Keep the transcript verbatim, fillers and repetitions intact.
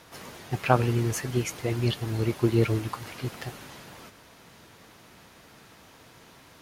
направленный на содействие мирному урегулированию конфликта.